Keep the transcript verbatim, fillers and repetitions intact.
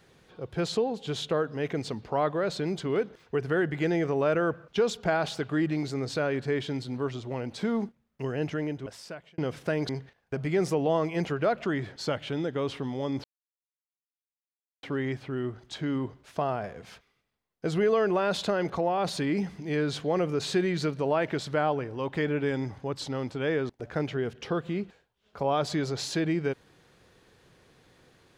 epistle, just start making some progress into it. We're at the very beginning of the letter, just past the greetings and the salutations in verses one and two. We're entering into a section of thanks that begins the long introductory section that goes from one three through two five. As we learned last time, Colossae is one of the cities of the Lycus Valley, located in what's known today as the country of Turkey. Colossae is a city that